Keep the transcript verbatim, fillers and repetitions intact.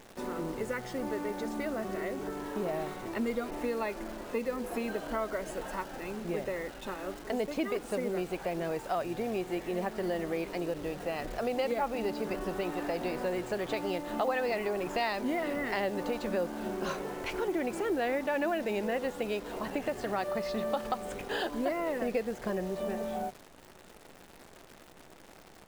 um, is actually that they just feel let down. Yeah. And they don't feel like, they don't see the progress that's happening yeah. with their child. And the tidbits of the music they know is, oh, you do music, you have to learn to read, and you've got to do exams. I mean, they're yeah. probably the tidbits of things that they do. So they're sort of checking in, oh, when are we going to do an exam? Yeah, yeah. And the teacher feels, oh, they've got to do an exam, they don't know anything. And they're just thinking, oh, I think that's the right question to ask. Yeah. You get this kind of mismatch.